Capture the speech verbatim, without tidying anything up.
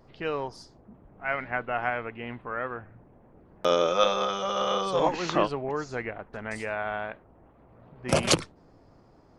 kills. I haven't had that high of a game forever. Uh, so what was these awards I got? Then I got the